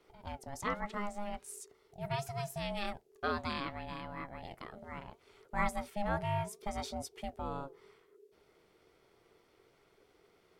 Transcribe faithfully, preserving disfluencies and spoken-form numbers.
It's most advertising. It's you're basically seeing it all day, every day, wherever you go, right? Whereas the female gaze positions people